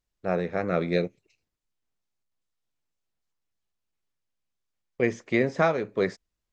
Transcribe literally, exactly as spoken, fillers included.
la dejan abierta. Pues quién sabe, pues